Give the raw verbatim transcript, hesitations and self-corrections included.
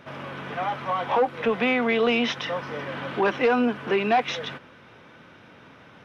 hope to be released within the next